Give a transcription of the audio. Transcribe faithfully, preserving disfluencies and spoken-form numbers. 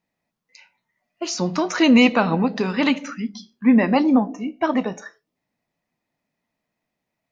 Elles sont entraînées par un moteur électrique, lui-même alimenté par des batteries.